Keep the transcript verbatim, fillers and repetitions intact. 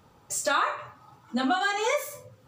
Start. Number one is